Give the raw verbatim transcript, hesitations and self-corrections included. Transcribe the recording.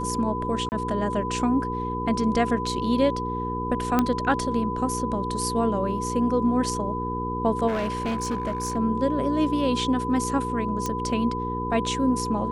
a small portion of the leather trunk and endeavored to eat it, but found it utterly impossible to swallow a single morsel, although I fancied that some little alleviation of my suffering was obtained by chewing small